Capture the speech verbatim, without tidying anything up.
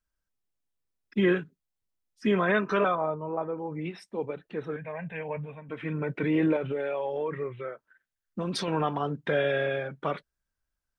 Sì, eh. Sì, ma io ancora non l'avevo visto perché solitamente io guardo sempre film thriller e horror. Non sono un amante